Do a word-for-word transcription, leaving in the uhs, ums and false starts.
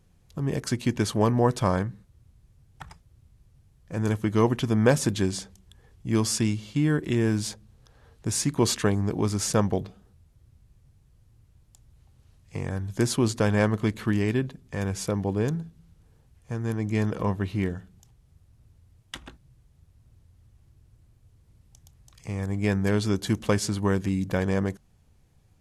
Let me execute this one more time. And then if we go over to the messages, you'll see here is the S Q L string that was assembled. And this was dynamically created and assembled in, and then again over here. And again, those are the two places where the dynamic